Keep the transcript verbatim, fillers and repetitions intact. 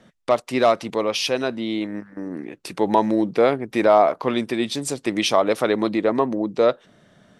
partirà tipo la scena di mm, tipo Mahmood che dirà con l'intelligenza artificiale faremo dire a Mahmood